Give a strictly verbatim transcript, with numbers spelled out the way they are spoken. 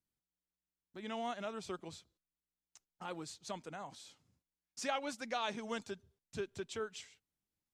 But you know what? In other circles, I was something else. See, I was the guy who went to, to, to church